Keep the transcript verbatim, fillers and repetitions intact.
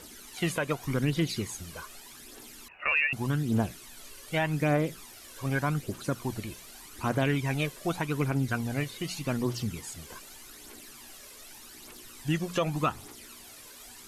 실사격 훈련을 실시했습니다. 군은 이날 해안가의 격렬한 곡사포들이 바다를 향해 포사격을 하는 장면을 실시간으로 중계했습니다. 미국 정부가